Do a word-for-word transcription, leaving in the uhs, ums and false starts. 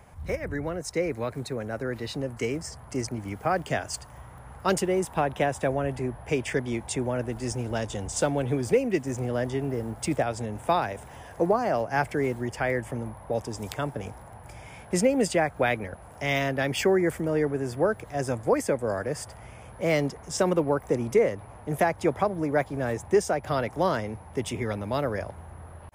Hey everyone, it's Dave. Welcome to another edition of Dave's Disney View podcast. On today's podcast, I wanted to pay tribute to one of the Disney legends, someone who was named a Disney legend in two thousand five, a while after he had retired from the Walt Disney Company. His name is Jack Wagner, and I'm sure you're familiar with his work as a voiceover artist and some of the work that he did. In fact, you'll probably recognize this iconic line that you hear on the monorail.